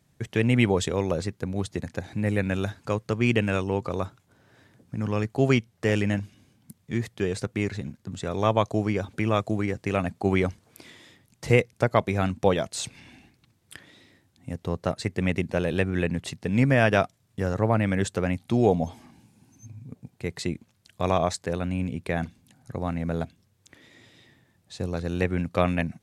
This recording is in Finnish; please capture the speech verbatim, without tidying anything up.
yhtyeen nimi voisi olla ja sitten muistin, että neljännellä kautta viidennellä luokalla minulla oli kuvitteellinen yhtye, josta piirsin tämmöisiä lavakuvia, pilakuvia, tilannekuvia. The Takapihan pojats. Ja tuota, sitten mietin tälle levylle nyt sitten nimeä ja, ja Rovaniemen ystäväni Tuomo keksi ala-asteella niin ikään Rovaniemellä sellaisen levyn kannen